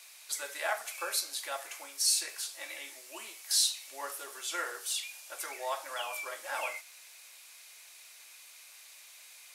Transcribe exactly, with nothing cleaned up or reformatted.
is that the average person's got between six and eight weeks worth of reserves that they're walking around with right now. And